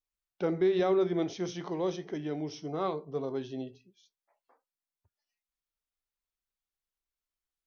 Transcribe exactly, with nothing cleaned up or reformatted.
També hi ha una dimensió psicològica i emocional de la vaginitis.